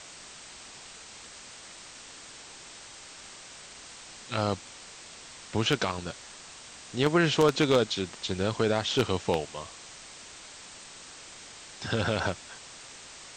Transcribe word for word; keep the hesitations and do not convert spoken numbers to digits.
呃，不是刚的。你又不是说这个只只能回答是和否吗？呵呵呵。